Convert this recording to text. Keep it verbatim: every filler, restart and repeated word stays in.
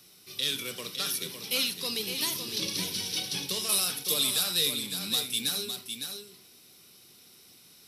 El reportaje, el comentario, toda la actualidad del matinal, matinal